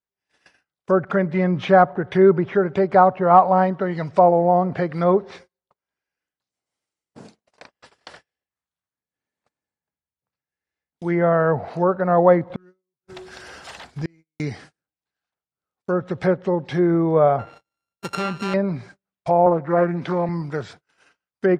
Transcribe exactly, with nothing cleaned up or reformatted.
First Corinthians chapter two. Be sure to take out your outline so you can follow along, take notes. We are working our way through the first epistle to uh, the Corinthians. Paul is writing to them this big